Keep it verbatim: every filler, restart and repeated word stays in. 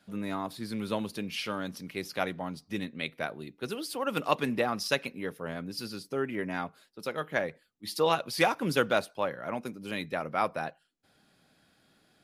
in the offseason was almost insurance in case Scottie Barnes didn't make that leap, because it was sort of an up and down second year for him. This is his third year now. So it's like, okay, we still have Siakam's their best player. I don't think that there's any doubt about that.